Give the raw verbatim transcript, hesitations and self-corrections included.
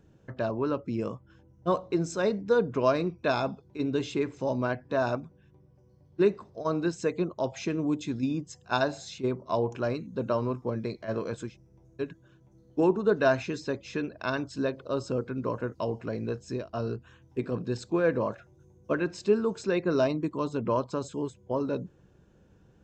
tab will appear. Now inside the drawing tab in the shape format tab, click on the second option which reads as shape outline, the downward pointing arrow associated. Go to the dashes section and select a certain dotted outline. Let's say I'll pick up this square dot, but it still looks like a line because the dots are so small that